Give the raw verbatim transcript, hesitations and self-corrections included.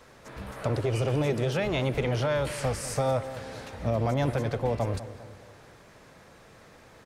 Там такие взрывные движения, они перемежаются с моментами такого там